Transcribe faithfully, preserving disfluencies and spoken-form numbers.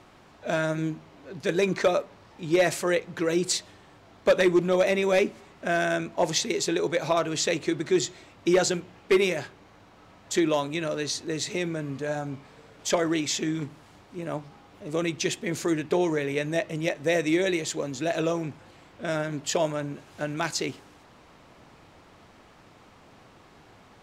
Um, the link up, yeah, for it, great, but they would know it anyway. Um, obviously, it's a little bit harder with Sekou because he hasn't been here too long. You know, there's there's him and um, Tyrese who, you know, they've only just been through the door really, and and yet they're the earliest ones, let alone um, Tom and and Matty.